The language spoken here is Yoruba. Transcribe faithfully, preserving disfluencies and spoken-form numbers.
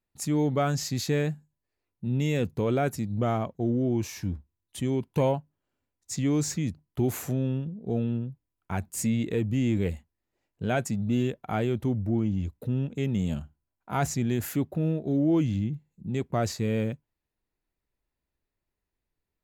tí ó bá ń ṣiṣẹ́ ní ẹ̀tọ́ láti gba owó oṣù tí ó tọ́ tí ó sì tó fún òun àti ẹbí rẹ̀ láti gbé ayé tó buyì kún ènìyàn. A sì lè fi kún owó yìí nípasẹ̀